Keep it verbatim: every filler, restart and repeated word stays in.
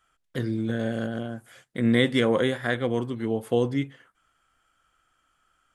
ال- النادي او اي حاجه برضو بيبقى فاضي.